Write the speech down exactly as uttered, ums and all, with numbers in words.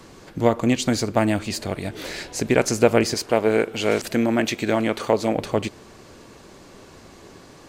Była konieczność zadbania o historię. Sybiracy zdawali sobie sprawę, że w tym momencie, kiedy oni odchodzą, odchodzi